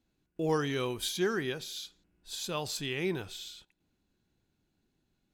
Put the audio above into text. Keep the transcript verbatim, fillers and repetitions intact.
Oreosirius celsianus.